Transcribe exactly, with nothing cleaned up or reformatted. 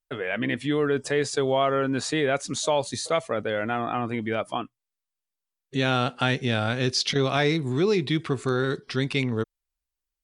of it. I mean, if you were to taste the water in the sea, that's some salty stuff right there. And I don't, I don't think it'd be that fun. Yeah, I, yeah, it's true. I really do prefer drinking